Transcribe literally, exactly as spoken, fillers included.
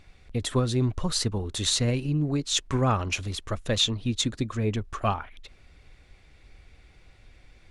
It was impossible to say in which branch of his profession he took the greater pride.